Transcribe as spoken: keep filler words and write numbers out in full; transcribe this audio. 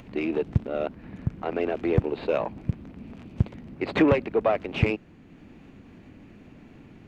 that uh, I may not be able to sell. It's too late to go back and change.